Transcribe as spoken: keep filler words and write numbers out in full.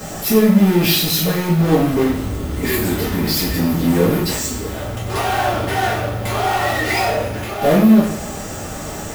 Сергеич со своей бомбой. И что ты такое с этим делать? Понятно.